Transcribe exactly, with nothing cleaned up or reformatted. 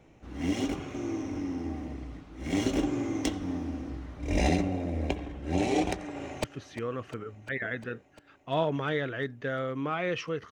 في الصيانة، فبيبقى معايا عدد آه، معايا العدة، معايا شوية